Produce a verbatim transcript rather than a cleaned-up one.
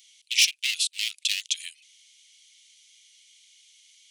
You should best not talk to him.